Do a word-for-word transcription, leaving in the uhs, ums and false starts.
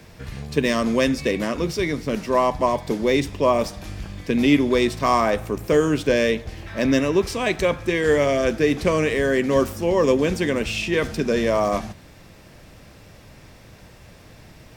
today on Wednesday. Now it looks like it's going to drop off to waist plus to knee to waist high for Thursday. And then it looks like up there, uh, Daytona area, North Florida, the winds are going to shift to the uh,